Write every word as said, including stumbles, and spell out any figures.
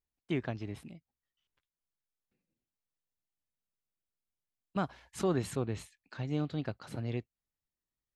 っていう感じですね。まあ、そうです、そうです。改善をとにかく重ねるっ